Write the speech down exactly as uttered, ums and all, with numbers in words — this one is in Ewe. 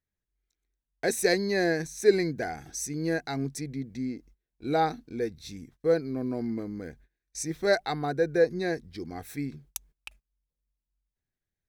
Esia nye silinda si nye aŋutiɖiɖi la le dzi ƒe nɔnɔme me si ƒe amadede nye dzomafi.